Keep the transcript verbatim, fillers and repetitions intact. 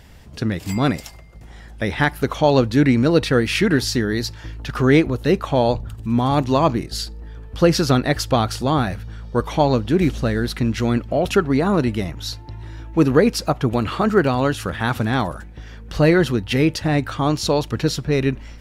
to make money. They hacked the Call of Duty military shooter series to create what they call mod lobbies, places on Xbox Live where Call of Duty players can join altered reality games. With rates up to one hundred dollars for half an hour, players with J TAG consoles participated